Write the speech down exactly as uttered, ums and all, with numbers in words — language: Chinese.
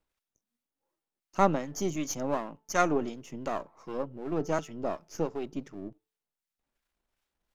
他们继续前往加罗林群岛和摩洛加群岛测绘地图。